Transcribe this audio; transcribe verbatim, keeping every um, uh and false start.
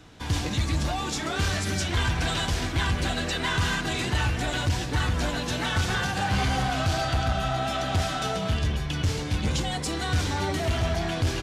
And you can close your eyes, but you're not gonna, not gonna deny. No, you're not gonna, not gonna deny my love. You can't deny my love.